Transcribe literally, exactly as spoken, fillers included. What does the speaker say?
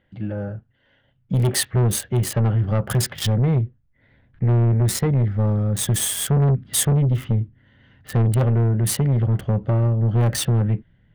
il, euh, il explose et ça n'arrivera presque jamais. Le, le sel, il va se solidifier. Ça veut dire le, le sel, il ne rentrera pas en réaction avec